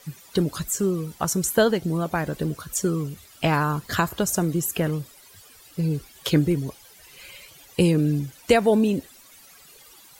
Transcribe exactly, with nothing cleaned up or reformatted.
demokratiet, og som stadigvæk modarbejder demokratiet, er kræfter, som vi skal øh, kæmpe imod. Øhm, der hvor min